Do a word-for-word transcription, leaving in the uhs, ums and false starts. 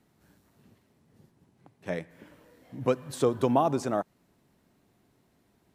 Okay? But so Domad is in our